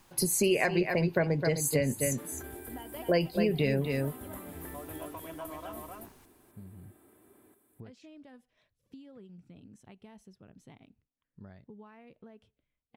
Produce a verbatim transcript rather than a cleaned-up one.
to see everything from a distance, like you do. Ashamed of feeling things, I guess, is what I'm saying. Right. Why, like,